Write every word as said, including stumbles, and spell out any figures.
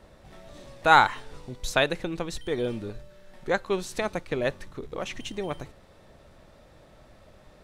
Tá, um Psyduck que eu não tava esperando. Draco, você tem um ataque elétrico? Eu acho que eu te dei um ataque.